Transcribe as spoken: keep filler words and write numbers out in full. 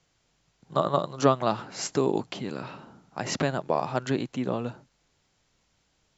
not not drunk lah still okay lah I spent about hundred eighty dollar